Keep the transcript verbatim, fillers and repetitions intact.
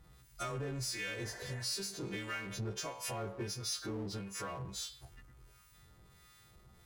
Audencia is consistently ranked in the top five business schools in France.